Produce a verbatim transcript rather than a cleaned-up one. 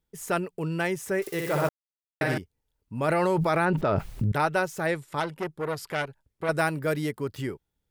सन् उन्नाइस सय एकहत्तरमा मरणोपरान्त दादासाहेब फाल्के पुरस्कार प्रदान गरिएको थियो।